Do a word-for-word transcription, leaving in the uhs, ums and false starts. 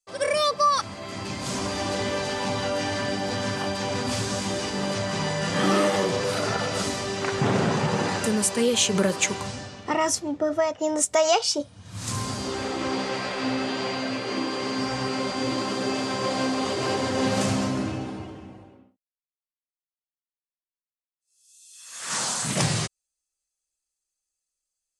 Rokok! Ты настоящий братчук. Разве бывает не настоящий?